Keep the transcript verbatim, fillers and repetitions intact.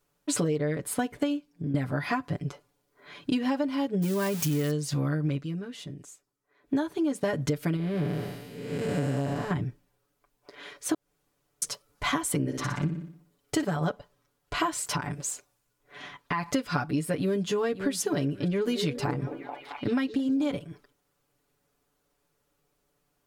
Years later, it's like they never happened. You haven't had new ideas or maybe emotions. Nothing is that different in time. So, passing the time, develop pastimes. Active hobbies that you enjoy pursuing in your leisure time. It might be knitting,